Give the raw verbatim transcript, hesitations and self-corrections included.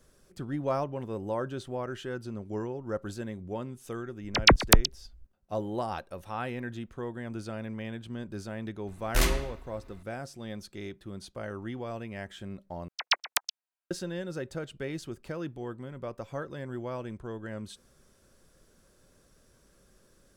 To rewild one of the largest watersheds in the world, representing one third of the United States. A lot of high-energy program design and management designed to go viral across the vast landscape to inspire rewilding action on. Listen in as I touch base with Kelly Borgman about the Heartland Rewilding Programs.